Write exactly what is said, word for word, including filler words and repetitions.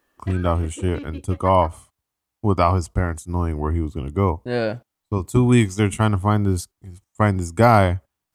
cleaned out his shit, and took off without his parents knowing where he was gonna go. Yeah. So two weeks they're trying to find this find this guy,